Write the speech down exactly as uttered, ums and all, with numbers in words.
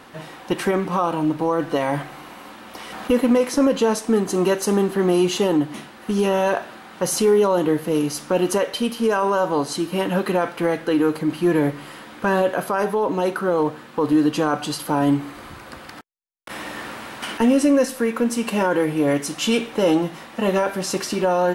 the trim pot on the board there. You can make some adjustments and get some information via a serial interface, but it's at T T L level, so you can't hook it up directly to a computer. But a five volt micro will do the job just fine. I'm using this frequency counter here. It's a cheap thing that I got for sixty dollars.